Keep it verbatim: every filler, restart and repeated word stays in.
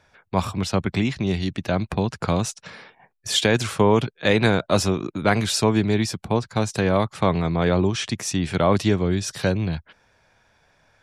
machen wir es aber gleich nie hier bei diesem Podcast. Stell dir vor, einer, also, manchmal so, wie wir unseren Podcast haben angefangen, mal ja lustig sein, für all die, die uns kennen.